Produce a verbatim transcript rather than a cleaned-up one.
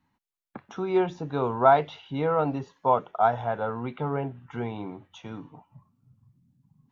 Two years ago, right here on this spot, I had a recurrent dream, too.